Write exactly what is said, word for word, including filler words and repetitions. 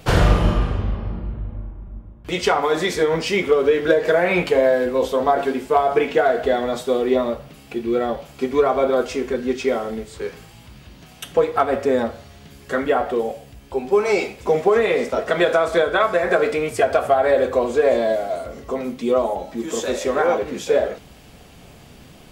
Diciamo esiste un ciclo dei Black Rain che è il vostro marchio di fabbrica e che ha una storia che, dura, che durava da circa dieci anni. Sì. Poi avete cambiato componenti, componenti è cambiata la storia della band, avete iniziato a fare le cose con un tiro più, più professionale, serio, più serio.